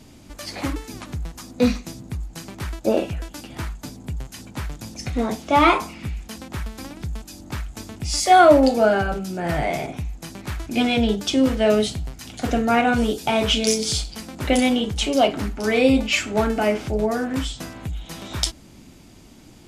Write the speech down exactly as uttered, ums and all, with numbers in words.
It's kind of, eh. There we go. It's kind of like that. So, um, uh, we're gonna need two of those. Put them right on the edges. We're gonna need two like bridge one by fours.